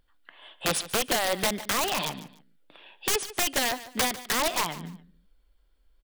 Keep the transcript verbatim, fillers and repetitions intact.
He's bigger than I am. He's bigger than I am.